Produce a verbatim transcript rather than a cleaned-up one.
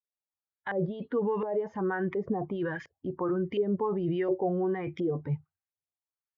Allí tuvo varias amantes nativas y por un tiempo vivió con una etíope.